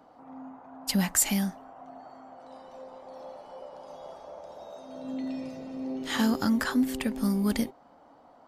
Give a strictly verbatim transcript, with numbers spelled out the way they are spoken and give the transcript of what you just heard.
to exhale. How uncomfortable would it